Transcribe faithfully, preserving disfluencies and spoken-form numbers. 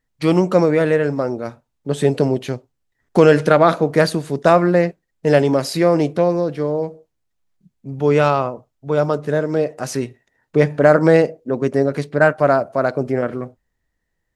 Yo nunca me voy a leer el manga, lo siento mucho. Con el trabajo que hace Ufotable en la animación y todo, yo voy a, voy a mantenerme así. Voy a esperarme lo que tenga que esperar para, para continuarlo.